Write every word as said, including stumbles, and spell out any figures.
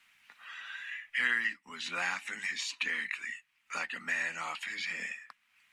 Harry was laughing hysterically, like a man off his head.